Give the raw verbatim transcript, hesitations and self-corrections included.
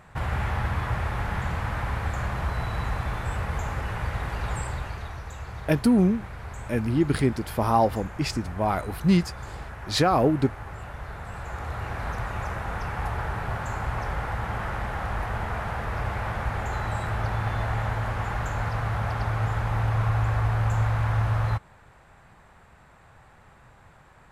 En toen, en hier begint het verhaal van is dit waar of niet, zou de